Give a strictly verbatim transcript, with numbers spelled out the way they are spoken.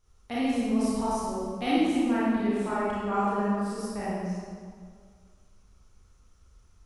Anything was possible. Anything might be a fight rather than suspense.